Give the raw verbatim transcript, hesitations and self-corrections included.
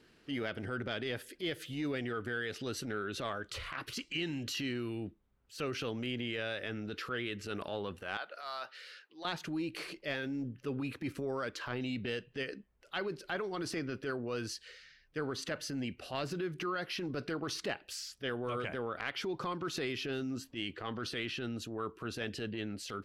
you haven't heard about. If if you and your various listeners are tapped into social media and the trades and all of that, uh, last week and the week before a tiny bit, there, I would I don't want to say that there was there were steps in the positive direction, but there were steps. There were okay. there were actual conversations. The conversations were presented in certain